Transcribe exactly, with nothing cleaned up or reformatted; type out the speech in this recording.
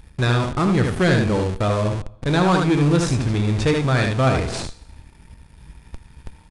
Now, I'm your friend, old fellow, and I want you to listen to me and take my advice.